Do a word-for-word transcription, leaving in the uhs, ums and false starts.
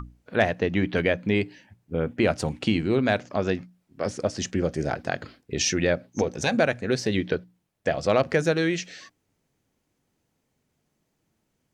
lehet egy gyűjtögetni piacon kívül, mert az egy, az, azt is privatizálták. És ugye volt az embereknél, összegyűjtötte az alapkezelő is,